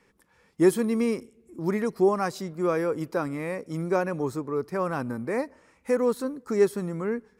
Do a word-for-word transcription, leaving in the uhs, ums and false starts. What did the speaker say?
예수님이 우리를 구원하시기 위하여 이 땅에 인간의 모습으로 태어났는데 헤롯은 그 예수님을